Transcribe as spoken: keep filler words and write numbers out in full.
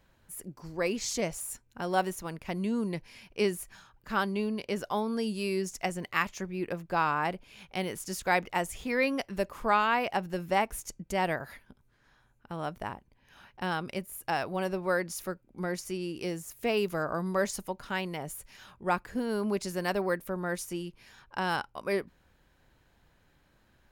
Gracious. I love this one. Kanun is Kanun is only used as an attribute of God, and it's described as hearing the cry of the vexed debtor. I love that. Um, it's uh, one of the words for mercy is favor or merciful kindness. Rakum, which is another word for mercy, uh, it,